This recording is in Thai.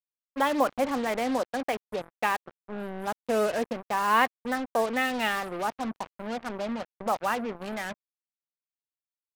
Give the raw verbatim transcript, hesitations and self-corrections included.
ได้หมด ให้ทำอะไรได้หมด ตั้งแต่เขียนการ์ด อืม รับเชิญ เออ เขียนการ์ด นั่งโต๊ะหน้างาน หรือว่าทำของพวกนี้ทำได้หมด เขาบอกว่าอยู่นี่นะ